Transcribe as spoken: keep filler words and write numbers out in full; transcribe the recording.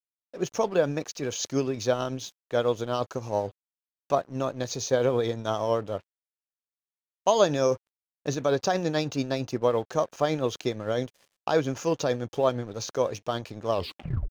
It was probably a mixture of school exams, girls and alcohol, but not necessarily in that order. All I know is that by the time the nineteen ninety World Cup finals came around, I was in full-time employment with a Scottish bank in Glasgow.